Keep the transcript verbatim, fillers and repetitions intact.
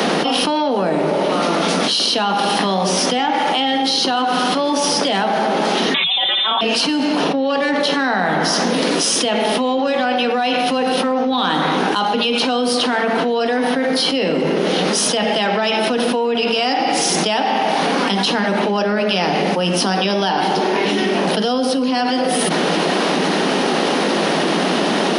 Forward, shuffle step and shuffle step. Two quarter turns. Step forward on your right foot for one. Up on your toes, turn a quarter for two. Step that right foot forward again. Step and turn a quarter again. Weights on your left. For those who haven't